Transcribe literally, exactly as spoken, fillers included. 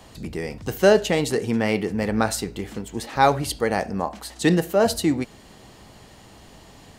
to be doing. The third change that he made that made a massive difference was how he spread out the mocks. So in the first two weeks,